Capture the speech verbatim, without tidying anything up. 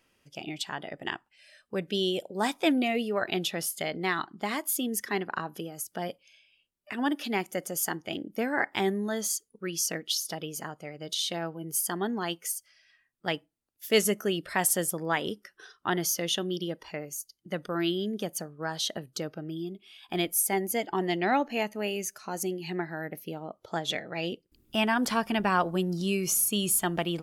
getting your child to open up, would be let them know you are interested. Now, that seems kind of obvious, but I want to connect it to something. There are endless research studies out there that show when someone likes, like physically presses like on a social media post, the brain gets a rush of dopamine and it sends it on the neural pathways, causing him or her to feel pleasure, right? And I'm talking about when you see somebody